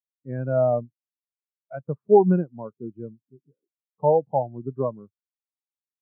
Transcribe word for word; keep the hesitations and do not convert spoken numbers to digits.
And um, at the four-minute mark, though, Jim, Carl Palmer, the drummer,